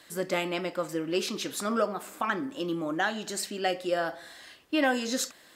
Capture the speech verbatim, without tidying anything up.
the dynamic of the relationship. It's no longer fun anymore. Now you just feel like you're, you know, you're just